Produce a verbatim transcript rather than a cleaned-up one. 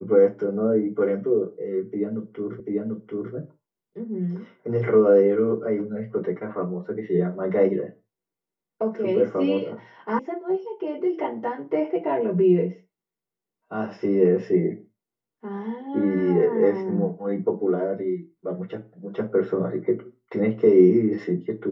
supuesto, ¿no? Y por ejemplo, eh, vida nocturna, vida nocturna. Ujú. En el Rodadero hay una discoteca famosa que se llama Gaira, Ok, súper sí. famosa. Ah, esa no es la que es del cantante este Carlos Vives. Así es, sí. Y es Ah, muy popular y va muchas, muchas personas, así que tú tienes que ir, sí que tú